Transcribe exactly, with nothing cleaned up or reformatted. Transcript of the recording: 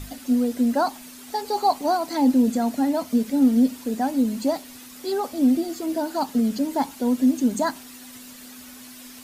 地位更高，但最后网友态度较宽容，也更容易回到演艺圈。例如影帝宋康昊、李正宰都曾请假。